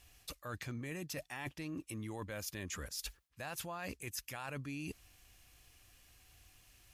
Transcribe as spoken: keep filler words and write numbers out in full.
are committed to acting in your best interest. That's why it's gotta be